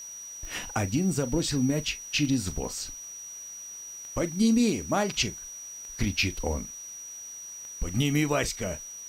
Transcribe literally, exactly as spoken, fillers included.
Один забросил мяч через воз. «Подними, мальчик!» — кричит он. «Подними, Васька!»